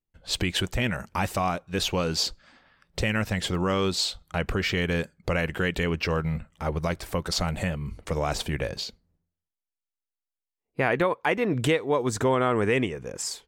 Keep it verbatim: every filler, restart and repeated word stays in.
speaks with Tanner. I thought this was, Tanner, thanks for the rose. I appreciate it, but I had a great day with Jordan. I would like to focus on him for the last few days. Yeah, I don't, I didn't get what was going on with any of this.